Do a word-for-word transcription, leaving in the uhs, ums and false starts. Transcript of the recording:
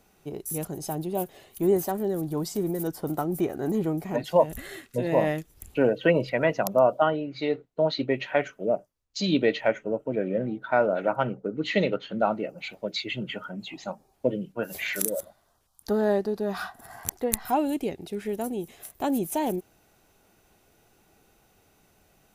也也很像，就像有点像是那种游戏里面的存档点的那种感觉。没错，没错，是。所以你前面讲到，当一些东西被拆除了，记忆被拆除了，或者人离开了，然后你回不去那个存档点的时候，其实你是很沮丧，或者你会很失落的。对对对对，还有一个点就是，当你当你再